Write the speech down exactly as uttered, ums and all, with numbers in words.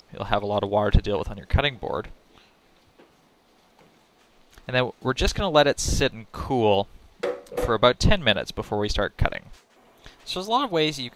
you'll have a lot of wire to deal with on your cutting board. And then we're just going to let it sit and cool for about ten minutes before we start cutting. So there's a lot of ways you